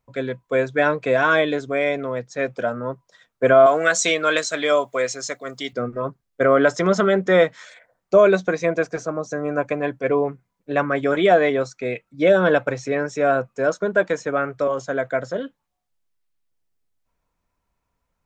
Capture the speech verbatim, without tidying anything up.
que le, pues vean que ah, él es bueno, etcétera, ¿no? Pero aún así no le salió pues ese cuentito, ¿no? Pero lastimosamente todos los presidentes que estamos teniendo acá en el Perú, la mayoría de ellos que llegan a la presidencia, ¿te das cuenta que se van todos a la cárcel?